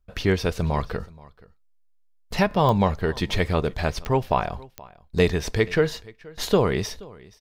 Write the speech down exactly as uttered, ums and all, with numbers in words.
appears as a marker. Tap on Marker to check out the pet's profile, latest pictures, stories,